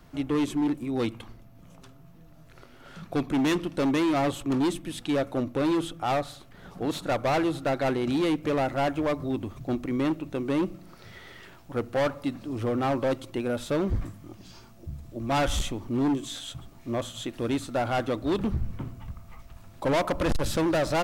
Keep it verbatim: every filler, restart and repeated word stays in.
de dois mil e oito. Cumprimento também aos munícipes que acompanham as, os trabalhos da galeria e pela Rádio Agudo. Cumprimento também o repórter do Jornal Dói Integração, o Márcio Nunes, nosso setorista da Rádio Agudo. Coloca a prestação das